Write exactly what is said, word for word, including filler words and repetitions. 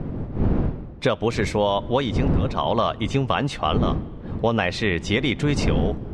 这不是说我已经得着了，已经完全了，我乃是竭力追求，